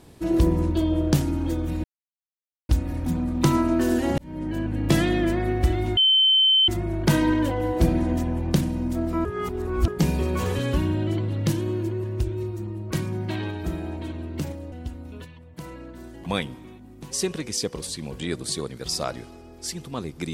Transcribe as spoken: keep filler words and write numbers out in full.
Mãe, sempre que se aproxima o dia do seu aniversário, sinto uma alegria